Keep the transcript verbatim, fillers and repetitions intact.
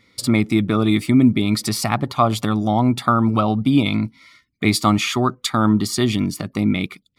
estimate the ability of human beings to sabotage their long-term well-being based on short-term decisions that they make